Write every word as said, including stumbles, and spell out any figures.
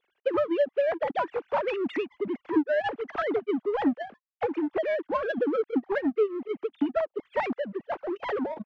It will be observed that Doctor Fleming treats the distemper as a kind of influenza, and considers one of the most important things is to keep up the strength of the suffering animal.